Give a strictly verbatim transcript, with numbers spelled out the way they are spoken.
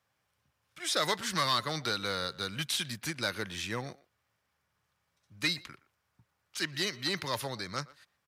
plus ça va, plus je me rends compte de, le, de l'utilité de la religion deep. C'est bien, bien profondément.